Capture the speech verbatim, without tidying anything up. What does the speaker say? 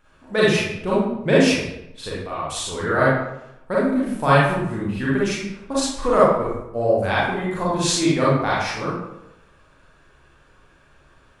Mitch, don't mention, said Bob Sawyer. I rather we could find for room here, but you must put up with all that when you come to see a young bachelor.